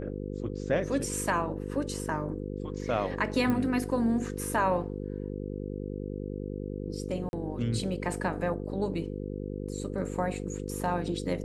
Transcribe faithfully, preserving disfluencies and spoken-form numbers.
Futsal? Futsal, futsal. Futsal. Aqui é muito mais comum futsal. A gente tem o hum. time Cascavel Clube, super forte no futsal. A gente deve